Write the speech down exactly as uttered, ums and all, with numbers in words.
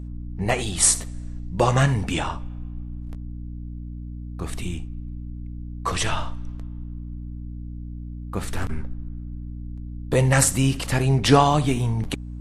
نه ایست، با من بیا. گفتی کجا؟ گفتم به نزدیکترین جای این